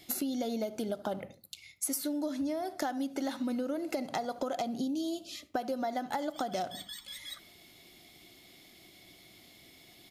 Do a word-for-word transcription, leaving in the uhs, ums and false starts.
fi lailatul qadr. Sesungguhnya kami telah menurunkan Al-Quran ini pada malam Al-Qadar.